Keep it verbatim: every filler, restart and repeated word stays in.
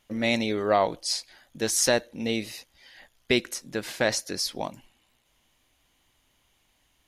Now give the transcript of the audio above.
many routes, the sat nav picked the fastest one.